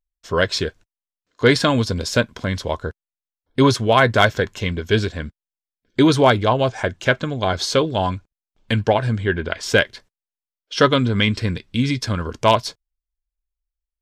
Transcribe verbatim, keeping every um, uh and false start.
Phyrexia. Glaceon was an Ascent planeswalker. It was why Dyfed came to visit him. It was why Yawmoth had kept him alive so long and brought him here to dissect. Struggling to maintain the easy tone of her thoughts,